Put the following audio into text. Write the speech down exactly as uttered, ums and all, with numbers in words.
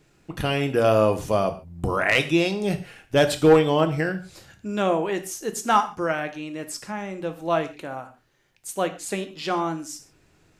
kind of uh, bragging that's going on here? No, it's it's not bragging. It's kind of like uh, it's like Saint John's